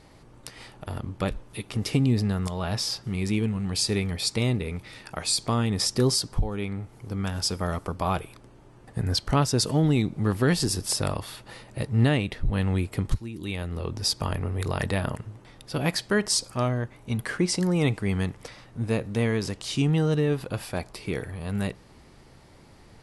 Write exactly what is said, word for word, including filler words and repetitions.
Um, but it continues nonetheless, because even when we're sitting or standing, our spine is still supporting the mass of our upper body. And this process only reverses itself at night when we completely unload the spine when we lie down. So experts are increasingly in agreement that there is a cumulative effect here, and that